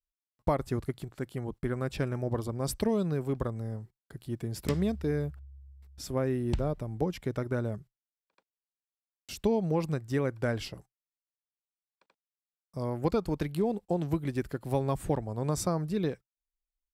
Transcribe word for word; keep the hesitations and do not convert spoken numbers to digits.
партии вот каким-то таким вот первоначальным образом настроены, выбраны какие-то инструменты свои, да, там бочка и так далее. Что можно делать дальше? Вот этот вот регион, он выглядит как волноформа, но на самом деле